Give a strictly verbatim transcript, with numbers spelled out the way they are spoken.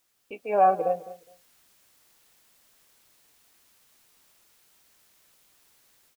Muchísimas gracias.